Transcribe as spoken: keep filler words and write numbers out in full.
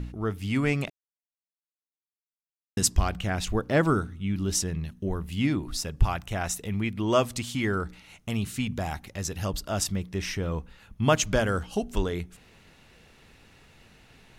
reviewing this podcast wherever you listen or view said podcast, and we'd love to hear any feedback as it helps us make this show much better, hopefully.